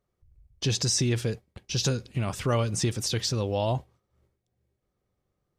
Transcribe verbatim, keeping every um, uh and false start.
just to see if it, just to, you know, throw it and see if it sticks to the wall.